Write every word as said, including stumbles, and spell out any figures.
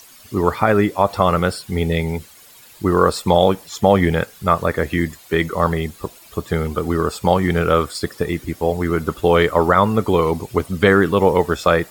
we were highly autonomous, meaning we were a small small unit, not like a huge, big army p- platoon, but we were a small unit of six to eight people. We would deploy around the globe with very little oversight